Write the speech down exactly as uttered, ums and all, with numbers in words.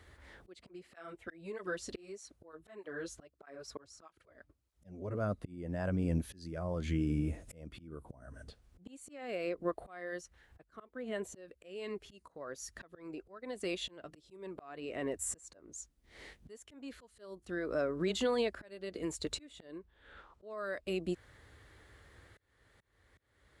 which can be found through universities or vendors like BioSource Software. And what about the anatomy and physiology A N P requirement? B C I A requires a comprehensive A N P course covering the organization of the human body and its systems. This can be fulfilled through a regionally accredited institution or a B